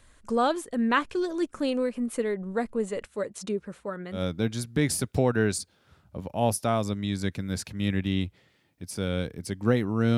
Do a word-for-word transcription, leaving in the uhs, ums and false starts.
Gloves immaculately clean were considered requisite for its due performance. Uh, they're just big supporters of all styles of music in this community. It's a it's a great room.